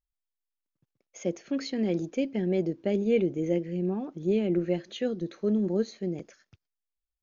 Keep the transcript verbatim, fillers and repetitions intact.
Cette fonctionnalité permet de pallier le désagrément lié à l'ouverture de trop nombreuses fenêtres.